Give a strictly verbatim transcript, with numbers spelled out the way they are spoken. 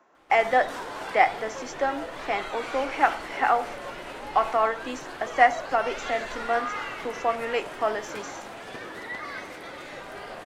added that the system can also help health authorities assess public sentiment to formulate policies.